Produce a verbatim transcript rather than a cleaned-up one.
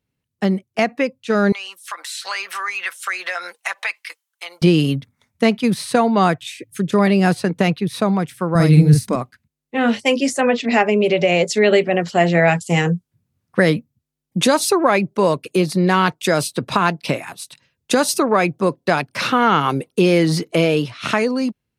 An epic journey from slavery to freedom. Epic indeed. Thank you so much for joining us, and thank you so much for writing this book. Oh, thank you so much for having me today. It's really been a pleasure, Roxanne. Great. Just the Right Book is not just a podcast. just the right book dot com is a highly